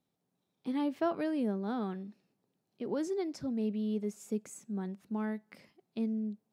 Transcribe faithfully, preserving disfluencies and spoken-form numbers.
And I felt really alone. It wasn't until maybe the six month mark in